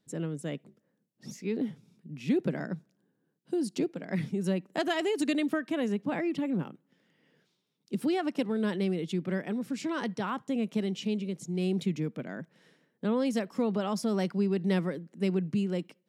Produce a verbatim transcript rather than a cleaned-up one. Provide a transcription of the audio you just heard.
And I was like, excuse me, Jupiter? Who's Jupiter? He's like, I think it's a good name for a kid. I was like, what are you talking about? If we have a kid, we're not naming it Jupiter, and we're for sure not adopting a kid and changing its name to Jupiter. Not only is that cruel, but also like we would never, they would be like